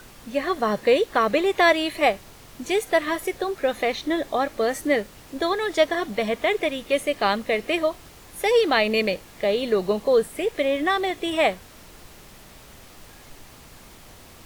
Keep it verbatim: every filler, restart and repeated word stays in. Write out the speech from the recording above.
यह वाकई काबिले तारीफ है। जिस तरह से तुम प्रोफेशनल और पर्सनल दोनों जगह बेहतर तरीके से काम करते हो, सही मायने में कई लोगों को उससे प्रेरणा मिलती है।